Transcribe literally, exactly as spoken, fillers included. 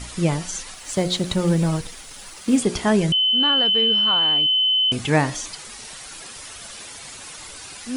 Yes, said Chateau Renaud. These Italians Malibu high dressed.